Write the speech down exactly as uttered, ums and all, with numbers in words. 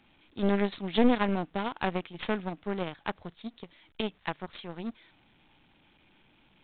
Ils ne le sont généralement pas avec les solvants polaires acrotiques et, a fortiori,